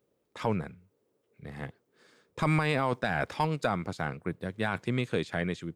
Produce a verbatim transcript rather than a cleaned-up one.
เท่านั้นนะฮะทำไมเอาแต่ท่องจำภาษาอังกฤษยากๆที่ไม่เคยใช้ในชีวิต